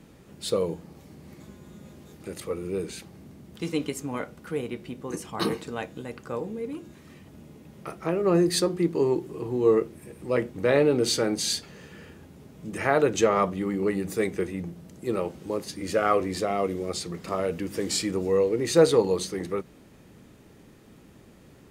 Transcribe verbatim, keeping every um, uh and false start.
So that's what it is. Do you think it's more creative people, it's harder to like let go, maybe? I, I don't know. I think some people who are like Van, in a sense, had a job you, where you'd think that he, you know, once he's out, he's out. He wants to retire, do things, see the world, and he says all those things, but